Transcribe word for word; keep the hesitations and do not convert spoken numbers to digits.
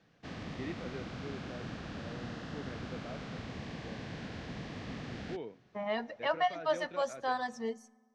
Queria fazer as coisas, sabe? Então, pô, me ajuda bastante. Então, e, pô, É, eu, até eu pra vejo fazer você outra. Até, postando às vezes.